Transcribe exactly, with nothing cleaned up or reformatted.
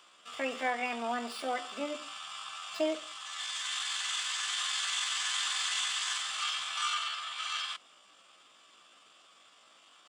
Pre-programmed one short toot. toot.